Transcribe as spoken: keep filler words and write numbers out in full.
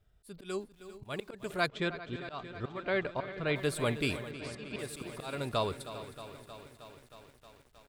స్థితులు మణికట్టు ఫ్రాక్చర్ లేదా రుమటాయిడ్ ఆర్థరైటిస్ వంటి సిపిఎస్కు కారణం కావచ్చు.